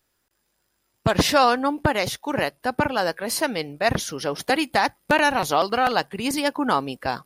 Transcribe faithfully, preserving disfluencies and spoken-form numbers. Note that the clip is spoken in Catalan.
Per això no em pareix correcte parlar de creixement versus austeritat per a resoldre la crisi econòmica.